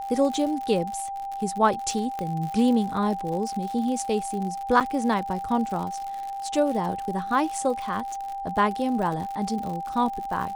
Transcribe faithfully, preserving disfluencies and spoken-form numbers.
Little Jim Gibbs, his white teeth and gleaming eyeballs making his face seem as black as night by contrast, strode out with a high silk hat, a baggy umbrella, and an old carpet bag.